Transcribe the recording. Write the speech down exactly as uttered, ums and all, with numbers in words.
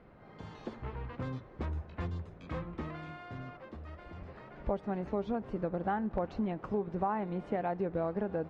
Poštovani slušalci, dobar dan. Počinje Klub dva, emisija Radio Beograda